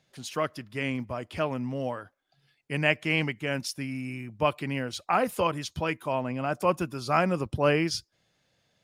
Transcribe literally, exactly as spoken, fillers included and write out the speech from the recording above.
constructed game by Kellen Moore in that game against the Buccaneers. I thought his play calling and I thought the design of the plays